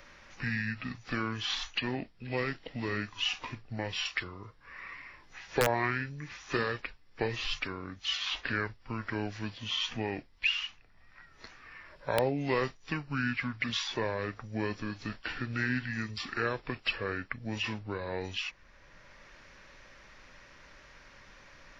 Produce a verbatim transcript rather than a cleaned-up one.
feed their stilt-like legs could muster. Fine, fat bustards scampered over the slopes. I'll let the reader decide whether the Canadian's appetite was aroused